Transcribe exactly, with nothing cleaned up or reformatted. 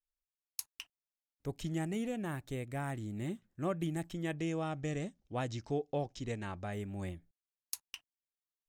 Tukinyanĩire nake ngari-inĩ, no ndinakinya ndĩ wa mbere, Wanjikũ okire namba ĩmwe.